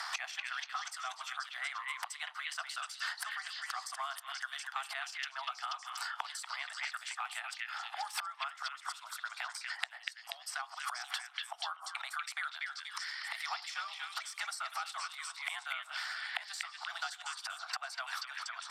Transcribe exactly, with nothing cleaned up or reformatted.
Suggestions or any comments about what you heard today or once again in previous episodes, feel free to drop us a line at undervision podcast at gmail dot com, on Instagram at undervision podcast, or through my Trevor's personal Instagram accounts, and that is Old South Craft, or Maker Experiment. If you like the show, please give us a five-star review and, uh, and just some really nice words to, to let us know how good we're doing.